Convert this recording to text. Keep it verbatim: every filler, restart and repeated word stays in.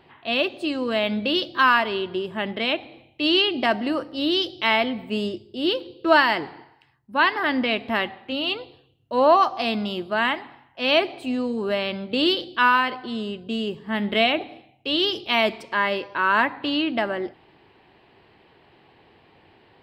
H U N D R E D hundred, T W E L V E twelve, one hundred thirteen, O N E one, H U N D R E D hundred, T H I R T double